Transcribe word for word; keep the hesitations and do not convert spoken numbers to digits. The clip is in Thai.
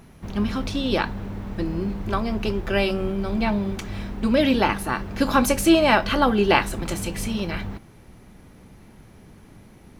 ยังไม่เข้าที่อ่ะเหมือนน้องยังเกรงๆน้องยังดูไม่รีแลกซ์อะคือความเซ็กซี่เนี่ยถ้าเรารีแลกซ์มันจะเซ็กซี่นะ